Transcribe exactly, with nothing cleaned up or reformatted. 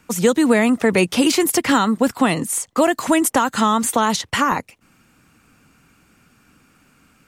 you'll be wearing for vacations to come with Quince. Go to quince.com slash pack